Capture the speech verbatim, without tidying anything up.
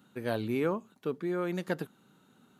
εργαλείο το οποίο είναι κατε...